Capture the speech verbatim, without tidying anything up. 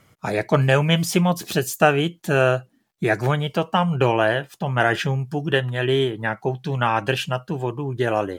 A jako neumím si moc představit, jak oni to tam dole v tom Ražumpu, kde měli nějakou tu nádrž na tu vodu, udělali.